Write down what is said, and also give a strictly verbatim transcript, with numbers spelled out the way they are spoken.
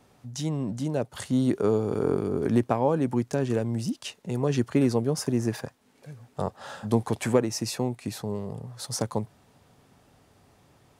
Dean, Dean a pris euh, les paroles, les bruitages et la musique, et moi j'ai pris les ambiances et les effets. Hein. Donc quand tu vois les sessions qui sont cent cinquante